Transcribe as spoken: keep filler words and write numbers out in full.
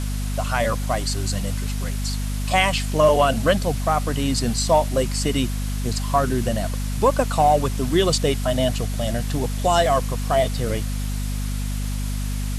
the higher prices and interest rates. Cash flow on rental properties in Salt Lake City is harder than ever. Book a call with the Real Estate Financial Planner to apply our proprietary